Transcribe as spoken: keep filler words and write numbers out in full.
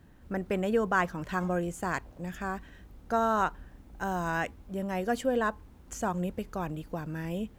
มันเป็นนโยบายของทางบริษัทนะคะก็ยังไงก็ช่วยรับซองนี้ไปก่อนดีกว่าไหม